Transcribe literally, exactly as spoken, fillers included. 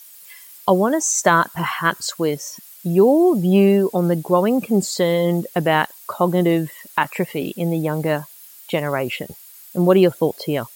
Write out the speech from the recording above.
I want to start perhaps with your view on the growing concern about cognitive atrophy in the younger generation. And what are your thoughts here?